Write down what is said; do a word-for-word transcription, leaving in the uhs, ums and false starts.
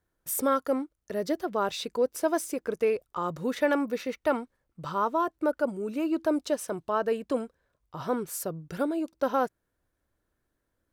अस्माकं रजतवार्षिकोत्सवस्य कृते आभूषणं विशिष्टं, भावात्मकमूल्ययुतं च सम्पादयितुम् अहं सभ्रमयुक्तः।